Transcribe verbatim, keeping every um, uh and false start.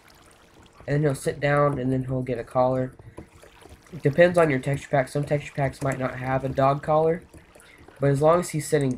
and then he'll sit down, and then he'll get a collar. It depends on your texture pack. Some texture packs might not have a dog collar, but as long as he's sitting